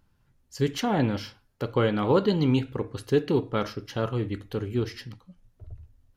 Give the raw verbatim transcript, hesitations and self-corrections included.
Звичайно ж, такої нагоди не міг пропустити у першу чергу Віктор Ющенко.